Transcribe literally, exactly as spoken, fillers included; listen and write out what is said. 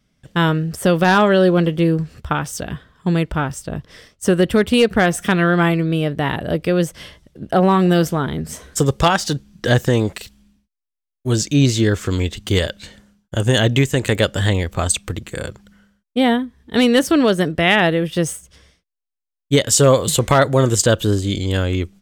Um, so Val really wanted to do pasta, homemade pasta. So the tortilla press kind of reminded me of that. Like it was along those lines. So the pasta, I think, was easier for me to get. I think I do think I got the hang of pasta pretty good. Yeah. I mean, this one wasn't bad. It was just... Yeah, so so part one of the steps is, you, you know, you